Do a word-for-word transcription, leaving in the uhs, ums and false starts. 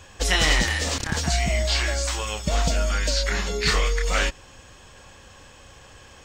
ten.